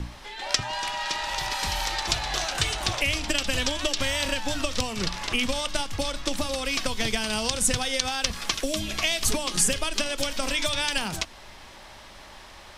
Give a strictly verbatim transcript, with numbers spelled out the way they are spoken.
Entra a telemundo p r punto com y vota por tu favorito, que el ganador se va a llevar un Xbox de parte de Puerto Rico Gana.